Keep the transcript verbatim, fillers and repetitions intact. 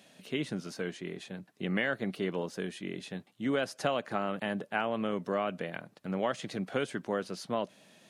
Communications Association, the American Cable Association, U S Telecom, and Alamo Broadband. And the Washington Post reports a small